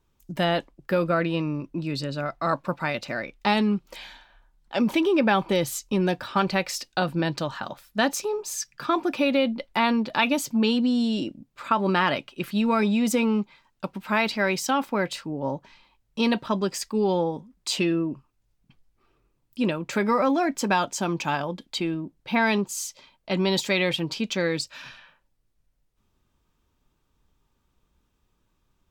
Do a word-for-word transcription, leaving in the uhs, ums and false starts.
that GoGuardian uses are, are proprietary. And I'm thinking about this in the context of mental health. That seems complicated and I guess maybe problematic. If you are using a proprietary software tool in a public school to, you know, trigger alerts about some child to parents, administrators, and teachers,